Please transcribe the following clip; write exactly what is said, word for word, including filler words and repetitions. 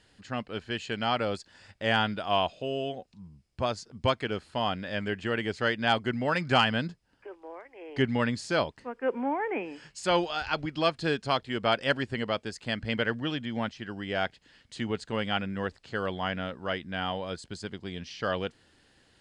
Trump aficionados and a whole bus bucket of fun, and they're joining us right now. Good morning, Diamond. Good morning. Good morning, Silk. Well, good morning. So uh, we'd love to talk to you about everything about this campaign, but I really do want you to react to what's going on in North Carolina right now, uh, specifically in Charlotte.